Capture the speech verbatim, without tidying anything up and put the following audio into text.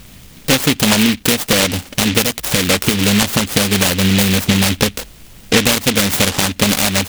Dessutom har Mikaels död en direkt följd av kulorna som flög iväg under minusmomentet och därför den sergeanten även